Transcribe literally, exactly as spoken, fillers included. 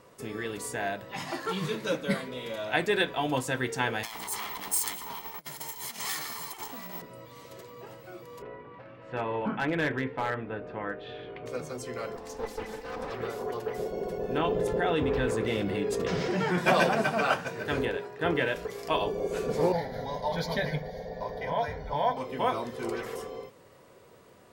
me really sad. You did that during the, uh... I did it almost every time I... So, I'm gonna refarm the torch. Is that since you're not supposed to pick out on that level? No, it's probably because the game hates me. Oh, come get it. Come get it. Uh-oh. Oh, just kidding. Okay, oh, oh, I'll give them to it.